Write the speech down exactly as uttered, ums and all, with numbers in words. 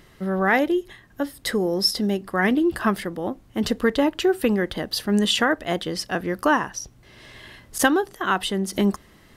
A variety of tools to make grinding comfortable and to protect your fingertips from the sharp edges of your glass. Some of the options include